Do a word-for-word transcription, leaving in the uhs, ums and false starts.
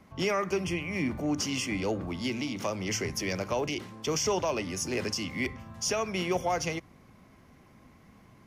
因而根据预估积蓄有五亿立方米水资源的高地就受到了以色列的觊觎。相比于花钱